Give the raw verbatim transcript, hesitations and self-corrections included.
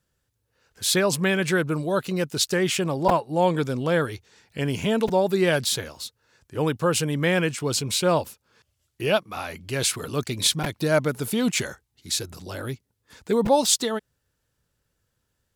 The sales manager had been working at the station a lot longer than Larry, and he handled all the ad sales. The only person he managed was himself. "Yep, I guess we're looking smack dab at the future," he said to Larry. They were both staring